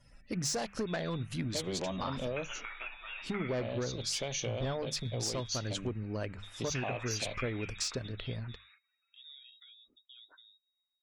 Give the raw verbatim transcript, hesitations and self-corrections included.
Exactly my own views, Everyone Mister on Earth Hugh Wag rose, balancing himself on his wooden leg, fluttered over his prey with extended hand.